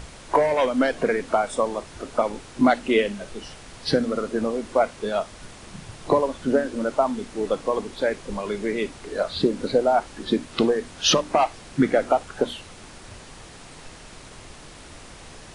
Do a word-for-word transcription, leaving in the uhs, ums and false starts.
kolme metriä taisi olla tota, mäkiennätys. Sen verran siinä on hypätty ja kolmaskymmenesensimmäinen tammikuuta kolmekymmentäseitsemän oli vihitty ja siitä se lähti. Sitten tuli sota, mikä katkaisi